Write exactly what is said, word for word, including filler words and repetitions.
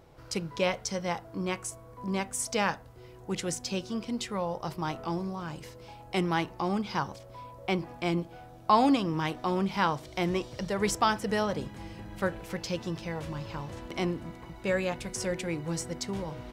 to get to that next, next step, which was taking control of my own life and my own health and, and owning my own health and the, the responsibility for, for taking care of my health. And bariatric surgery was the tool.